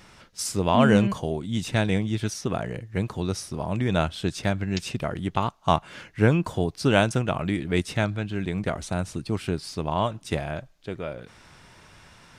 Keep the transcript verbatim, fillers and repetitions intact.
死亡人口一千零一十四万人，人口的死亡率呢是千分之七点一八啊，人口自然增长率为千分之零点三四，就是死亡减这个